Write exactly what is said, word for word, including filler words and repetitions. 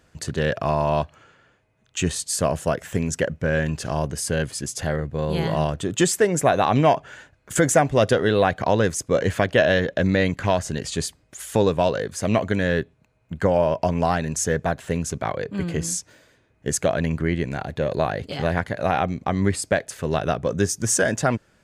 today, or just sort of like things get burnt, or the service is terrible, yeah. or just things like that. I'm not, for example, I don't really like olives, but if I get a, a main course and it's just full of olives, I'm not going to go online and say bad things about it because mm. it's got an ingredient that I don't like. Yeah. Like, I can, like I'm, I'm respectful like that, but there's there's certain times